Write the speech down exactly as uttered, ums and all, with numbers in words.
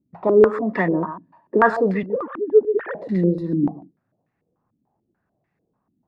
Carlo Fontana grâce au budget musulman.